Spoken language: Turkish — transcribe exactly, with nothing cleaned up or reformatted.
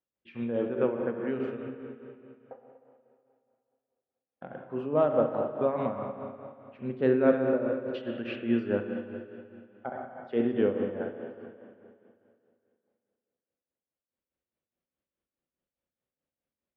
Şimdi evde de bakabiliyorsun. Yani kuzular da tatlı ama şimdi kedilerle de içli dışlıyız ya. Ha, kedi diyorum yani.